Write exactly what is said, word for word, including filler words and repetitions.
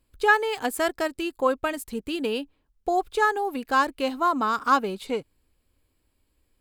પોપચાને અસર કરતી કોઈપણ સ્થિતિને પોપચાંનો વિકાર કહેવામાં આવે છે.